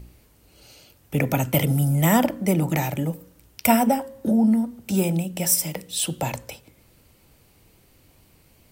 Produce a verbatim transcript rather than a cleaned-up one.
Pero para terminar de lograrlo, cada uno tiene que hacer su parte.